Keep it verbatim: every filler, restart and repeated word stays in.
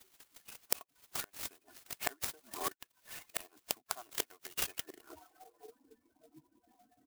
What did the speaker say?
President Harrison Ford and to come innovation.